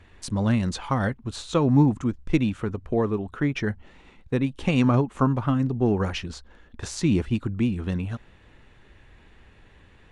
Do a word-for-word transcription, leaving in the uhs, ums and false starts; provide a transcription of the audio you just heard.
Smaland's heart was so moved with pity for the poor little creature that he came out from behind the bulrushes to see if he could be of any help.